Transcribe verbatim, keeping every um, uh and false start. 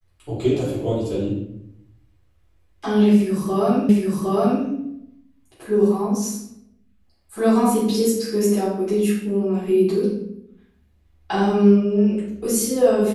Ok, t'as fait quoi en Italie? Hein, j'ai vu Rome, j'ai vu Rome, Florence. Florence et Pise, parce que c'était à côté, du coup, on a fait les deux. Euh, aussi, euh,